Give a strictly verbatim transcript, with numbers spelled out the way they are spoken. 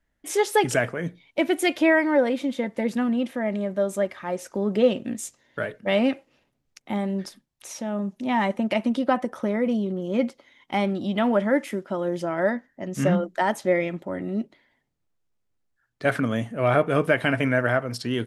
It's just like exactly. If it's a caring relationship, there's no need for any of those like high school games. Right. Right? And so yeah, I think I think you got the clarity you need and you know what her true colors are. And so mm-hmm. that's very important. Definitely. Well, I hope I hope that kind of thing never happens to you.